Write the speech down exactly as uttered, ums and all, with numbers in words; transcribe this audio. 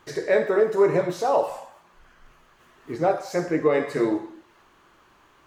to enter into it himself. He's not simply going to